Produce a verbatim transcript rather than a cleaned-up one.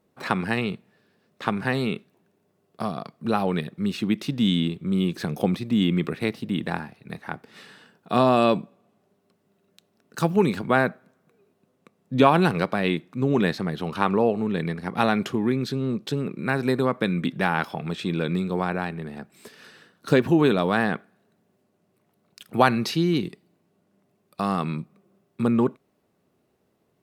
ทำให้ทำให้เอ่อเราเนี่ยมีชีวิตที่ดีมีสังคมที่ดีมีประเทศที่ดีได้นะครับเอ่อเขาพูดอีกครับว่าย้อนหลังกลับไปนู่นเลยสมัยสงครามโลกนู่นเลยเนี่ยนะครับอลัน ทูริงซึ่งซึ่งน่าจะเรียกได้ว่าเป็นบิดาของ Machine Learning ก็ว่าได้เนี่ยนะครับเคยพูดไว้แล้วว่าวันที่มนุษย์